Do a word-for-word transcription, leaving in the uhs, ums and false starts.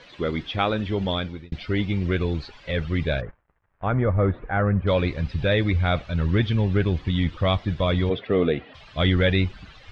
where we challenge your mind with intriguing riddles every day. I'm your host, Aaron Jolly, and today we have an original riddle for you crafted by yours truly. Are you ready?